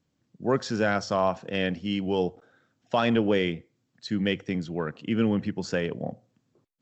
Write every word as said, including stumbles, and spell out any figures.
works his ass off, and he will find a way to make things work, even when people say it won't.